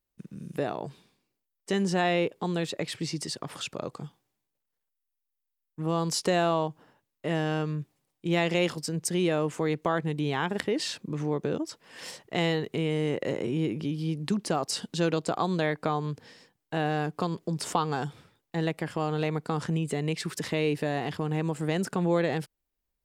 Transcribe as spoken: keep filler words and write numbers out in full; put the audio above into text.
wel. Tenzij anders expliciet is afgesproken. Want stel, um, jij regelt een trio voor je partner die jarig is, bijvoorbeeld. En uh, je, je doet dat zodat de ander kan, uh, kan ontvangen. En lekker gewoon alleen maar kan genieten en niks hoeft te geven. En gewoon helemaal verwend kan worden. En